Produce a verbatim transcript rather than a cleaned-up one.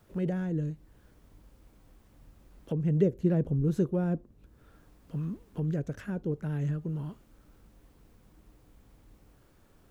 ไม่ได้เลยผมเห็นเด็กทีไรผมรู้สึกว่าผมผมอยากจะฆ่าตัวตายครับคุณหมอ